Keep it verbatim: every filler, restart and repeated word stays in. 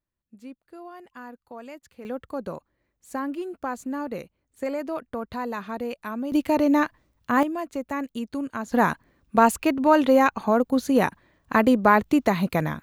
ᱡᱤᱯᱠᱟᱹᱣᱟᱱ ᱟᱨ college ᱠᱷᱮᱞᱚᱸᱰ ᱠᱚᱫᱚ ᱥᱟᱹᱜᱤᱧ ᱯᱟᱥᱱᱟᱣ ᱨᱮ ᱥᱮᱞᱮᱫᱚᱜ ᱴᱚᱴᱷᱟ ᱞᱟᱦᱟᱨᱮ ᱟᱢᱮᱨᱤᱠᱟ ᱨᱮᱱᱟᱜ ᱟᱭᱢᱟ ᱪᱮᱛᱟᱱ ᱤᱛᱩᱱ ᱟᱥᱲᱟ ᱵᱟᱥᱠᱮᱴᱵᱚᱞ ᱨᱮᱭᱟᱜ ᱦᱚᱲᱠᱩᱥᱤᱭᱟᱜ ᱟᱹᱰᱤ ᱵᱟᱹᱲᱛᱤ ᱛᱟᱦᱮᱸ ᱠᱟᱱᱟ ᱾